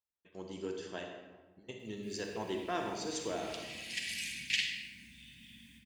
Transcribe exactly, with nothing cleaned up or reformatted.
répondit Godfrey, mais ne nous attendez pas avant ce soir.